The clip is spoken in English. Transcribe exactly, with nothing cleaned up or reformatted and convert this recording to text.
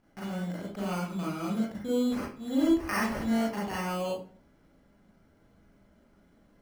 um, a dog mom who's really passionate about